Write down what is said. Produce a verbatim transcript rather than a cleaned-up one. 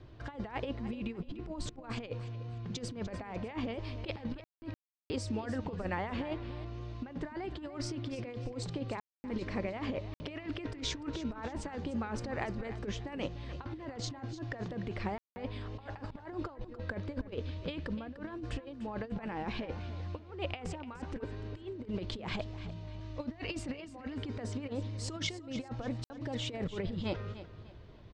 कायदा एक वीडियो भी पोस्ट हुआ है जिसमें बताया गया है कि अद्वैत ने इस मॉडल को बनाया है। मंत्रालय की ओर से किए गए पोस्ट के कैप्शन में लिखा गया है, केरल के त्रिशूर के बारह साल के मास्टर अद्वैत कृष्णा ने अपना रचनात्मक कर्तव्य दिखाया है और अखबारों का उपयोग करते हुए एक मनोरम ट्रेन मॉडल बनाया है। उन्होंने ऐसा मात्र तीन दिन में किया है। उधर इस रेल मॉडल की तस्वीरें सोशल मीडिया पर जमकर शेयर हो रही हैं।